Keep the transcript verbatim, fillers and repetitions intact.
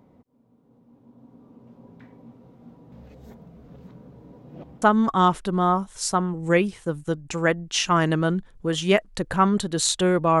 Some aftermath, some wraith of the dread Chinaman was yet to come to disturb our